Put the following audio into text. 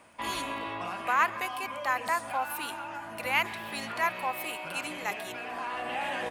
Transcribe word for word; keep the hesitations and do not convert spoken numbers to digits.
ᱤᱧ ᱵᱟᱨ ᱯᱮᱠᱮᱴ Tata coffee grand filter coffee ᱠᱤᱨᱤᱧ ᱞᱟᱹᱜᱤᱫ ᱾